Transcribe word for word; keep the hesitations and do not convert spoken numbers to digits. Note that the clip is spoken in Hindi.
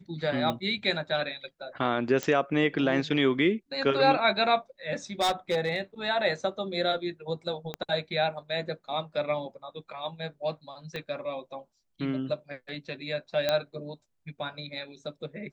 पूजा है, हम्म। आप यही कहना चाह रहे हैं लगता है। हाँ, जैसे आपने एक लाइन सुनी होगी, नहीं तो यार कर्म। अगर आप ऐसी बात कह रहे हैं तो यार ऐसा तो मेरा भी मतलब होता है कि यार हम मैं जब काम कर रहा हूँ अपना तो काम में बहुत मन से कर रहा होता हूँ कि हम्म। मतलब भाई चलिए अच्छा यार ग्रोथ भी पानी है वो सब तो है